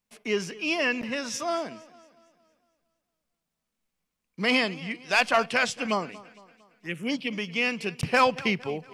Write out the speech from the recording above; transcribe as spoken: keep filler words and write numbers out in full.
is in his Son. Man, you, that's our testimony. If we can begin to tell people